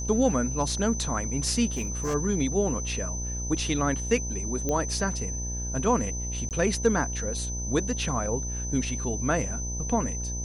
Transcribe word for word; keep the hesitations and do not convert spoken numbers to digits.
The woman lost no time in seeking for a roomy walnut shell, which she lined thickly with white satin, and on it she placed the mattress, with the child, whom she called Maya, upon it.